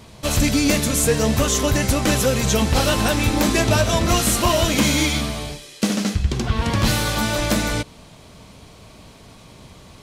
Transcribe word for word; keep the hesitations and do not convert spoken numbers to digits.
دیگه تو صدام کاش خودتو بذاری جام، فقط همین مونده برام رسوایی.